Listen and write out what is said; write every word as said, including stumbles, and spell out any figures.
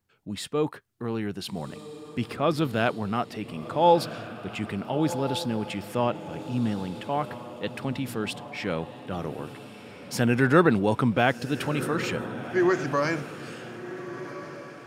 We spoke earlier this morning. Because of that, we're not taking calls, but you can always let us know what you thought by emailing talk at twenty-first show dot org. Senator Durbin, welcome back to the twenty-first Show. Be with you, Brian.